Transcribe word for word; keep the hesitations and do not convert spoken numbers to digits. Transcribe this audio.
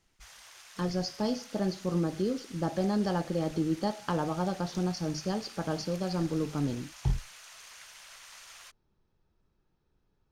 Els espais transformatius depenen de la creativitat a la vegada que són essencials per al seu desenvolupament.